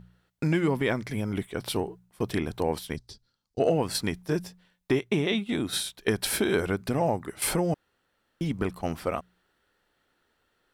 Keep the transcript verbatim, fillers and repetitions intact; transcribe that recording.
Nu har vi äntligen lyckats få till ett avsnitt. Och avsnittet, det är just ett föredrag från bibelkonferens.